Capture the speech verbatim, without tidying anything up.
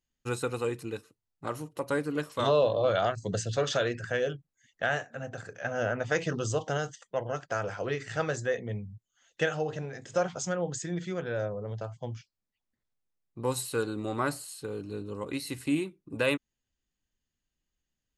سر طاقية الإخفاء. عارفه بتاع طاقية الإخفاء؟ اه اه عارفه، بس ما اتفرجش عليه، تخيل. يعني انا تخ... انا انا فاكر بالظبط انا اتفرجت على حوالي خمس دقائق منه. كان هو كان انت تعرف اسماء الممثلين اللي فيه ولا ولا ما تعرفهمش؟ بص، الممثل الرئيسي فيه دايما